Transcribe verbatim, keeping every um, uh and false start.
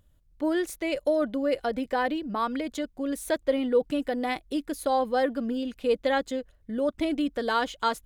पुलस ते होर दुए अधिकारी मामले च कुल सत्तरें लोकें कन्नै इक सौ वर्ग मील खेतरा च लोथें दी तलाश आस्तै